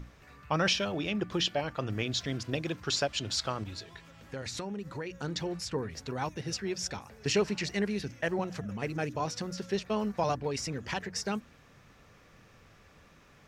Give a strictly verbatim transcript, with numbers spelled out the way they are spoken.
On our show, we aim to push back on the mainstream's negative perception of ska music. There are so many great untold stories throughout the history of ska. The show features interviews with everyone from the Mighty Mighty Boss Tones to Fishbone, Fall Out Boy singer Patrick Stump,